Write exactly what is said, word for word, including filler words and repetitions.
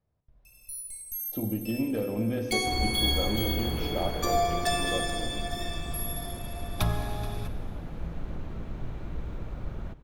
Zu Beginn der Runde setzt die Programmlogik Start auf Exploration.